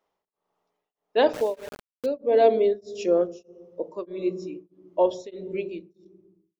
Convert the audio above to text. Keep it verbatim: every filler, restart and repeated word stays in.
Therefore, Gilbretham means church or community of Saint Brigid.